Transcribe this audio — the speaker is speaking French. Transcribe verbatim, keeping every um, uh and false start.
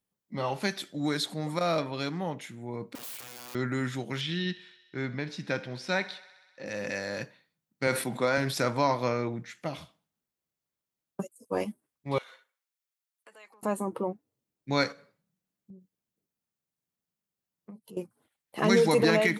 Mais en fait, où est-ce qu'on va vraiment, tu vois? Heu, le jour J, heu, même si tu as ton sac, heu, bah, faut quand même savoir, heu, où tu pars. Ouais, c'est vrai. Ouais, Faudrait qu'on fasse un plan. ouais. Mmh. OK. À Moi, je vois noter dans bien la quelque